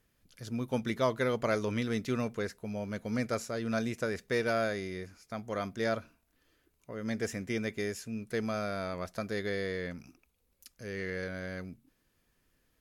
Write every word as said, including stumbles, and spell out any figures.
es muy complicado, creo, para el dos mil veintiuno, pues como me comentas, hay una lista de espera y están por ampliar. Obviamente se entiende que es un tema bastante eh, eh,